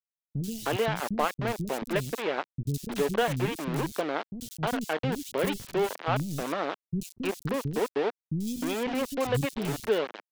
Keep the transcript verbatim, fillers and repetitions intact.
ᱟᱞᱮᱭᱟᱜ apartment complex ᱨᱮᱭᱟᱜ ᱡᱚᱵᱽᱨᱟ ᱦᱤᱲᱤ ᱧᱩᱨᱩᱜ ᱠᱟᱱᱟ ᱟᱨ ᱟᱹᱰᱤ ᱵᱟᱹᱲᱤᱡ ᱫᱚ ᱟᱨ ᱚᱱᱟ ᱤᱯᱠᱟᱹ ᱠᱚᱫᱚ ᱧᱮᱧᱮᱞᱤᱭᱟᱹ ᱠᱚ ᱞᱟᱹᱜᱤᱫ ᱦᱤᱨᱠᱟᱹ